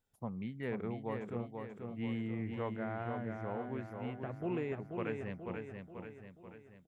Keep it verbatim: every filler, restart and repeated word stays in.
Família, eu gosto, eu gosto de jogar jogos de tabuleiro, por exemplo, por exemplo, por exemplo, por exemplo.